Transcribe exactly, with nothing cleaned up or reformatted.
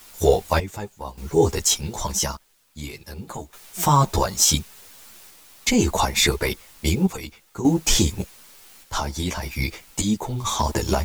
或 WiFi 网络的情况下，也能够发短信。这款设备名为 GoTeam， 它依赖于低空号的蓝